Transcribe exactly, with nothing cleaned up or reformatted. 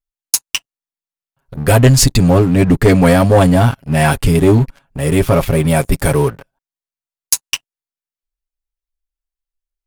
Garden City Mall nĩ nduka ĩmwe ya mwanya na ya kĩrĩu na ĩrĩ barabara-inĩ ya Thika Road.